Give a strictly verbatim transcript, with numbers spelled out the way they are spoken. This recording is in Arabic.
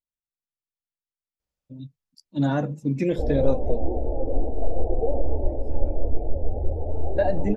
انا عارف، اديني اختيارات طيب. اسهل عليك انت طيب. لا اديني